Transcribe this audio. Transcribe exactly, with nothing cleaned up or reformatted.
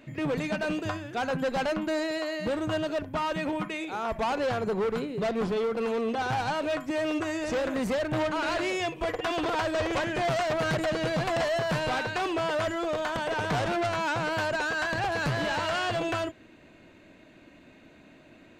வெளிகடந்து கடந்து கடந்து விருதுநகர் பாதை கூடி பாதையானது கூடி வரிசையுடன் உண்டாக சேர்ந்து சேர்ந்து சேர்ந்து பட்டம் மகள் பட்டம் வருவாரா